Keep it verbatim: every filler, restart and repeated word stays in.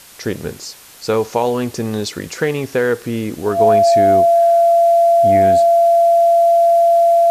treatments. So following tinnitus retraining therapy, we're going to use